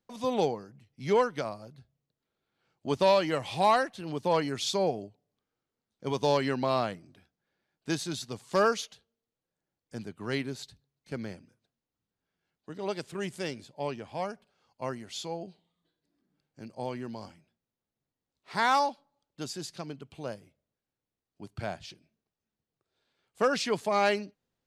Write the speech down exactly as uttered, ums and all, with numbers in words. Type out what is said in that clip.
the Lord your God with all your heart and with all your soul and with all your mind. This is the first and the greatest commandment. We're going to look at three things: all your heart, all your soul, and all your mind. How does this come into play with passion? First, you'll find